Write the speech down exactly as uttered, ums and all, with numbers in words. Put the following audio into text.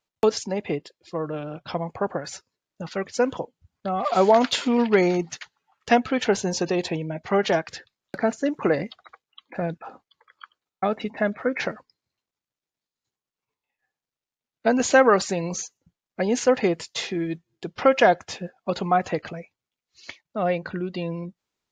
code snippet for the common purpose. Now, for example, now I want to read temperature sensor data in my project. I can simply type L T temperature. And several things are inserted to the project automatically, uh, including